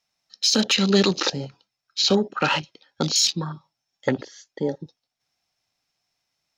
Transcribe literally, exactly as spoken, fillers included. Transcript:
Such a little thing, so bright and small and still.